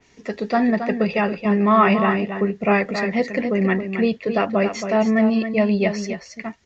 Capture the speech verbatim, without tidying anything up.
Esitatud andmete põhjal on maaelanikul praegusel hetkel võimalik liituda vaid Starmani ja Viasatka.